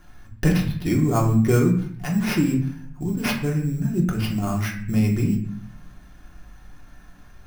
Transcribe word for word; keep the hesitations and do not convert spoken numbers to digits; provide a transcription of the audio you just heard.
Better do, I will go and see who this very merry personage may be.